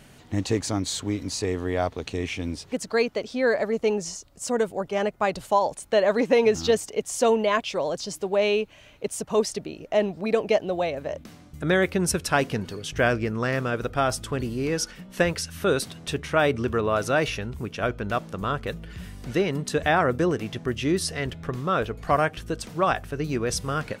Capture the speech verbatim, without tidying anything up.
and it takes on sweet and savory applications. It's great that here everything's sort of organic by default, that everything is just, it's so natural. It's just the way it's supposed to be, and we don't get in the way of it. Americans have taken to Australian lamb over the past twenty years, thanks first to trade liberalisation, which opened up the market, then to our ability to produce and promote a product that's right for the U S market.